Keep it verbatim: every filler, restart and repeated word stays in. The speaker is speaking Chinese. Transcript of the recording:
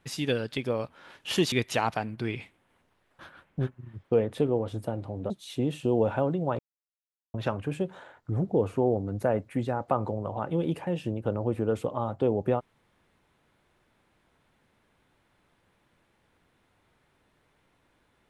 西的这个是一个加班队。嗯，对，这个我是赞同的。其实我还有另外一个方向，就是如果说我们在居家办公的话，因为一开始你可能会觉得说啊，对，我不要